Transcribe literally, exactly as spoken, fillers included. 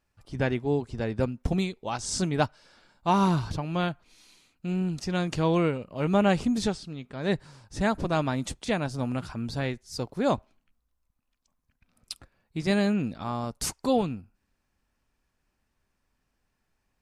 기다리고 기다리던 봄이 왔습니다. 아, 정말 음, 지난 겨울 얼마나 힘드셨습니까? 네, 생각보다 많이 춥지 않아서 너무나 감사했었고요. 이제는 어, 두꺼운